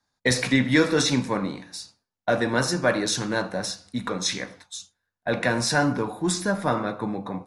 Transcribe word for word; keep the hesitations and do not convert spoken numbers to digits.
Escribió dos sinfonías, además de varias sonatas y conciertos, alcanzando justa fama como compositor.